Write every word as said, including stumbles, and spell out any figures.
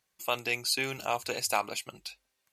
funding soon after establishment.